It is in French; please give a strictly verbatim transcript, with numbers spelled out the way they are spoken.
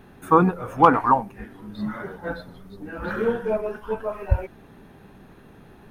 Faune voient leur langue.